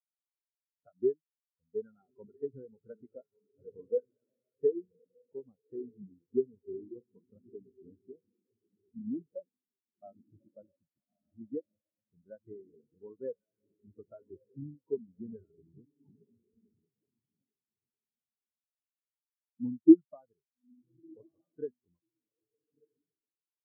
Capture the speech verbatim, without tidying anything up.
También condenan a Convergencia Democrática a devolver seis coma seis millones de euros por tráfico de influencia y multas a los principales institutos. Millet tendrá que devolver un total de cinco millones de euros. Montul padre, otros tres.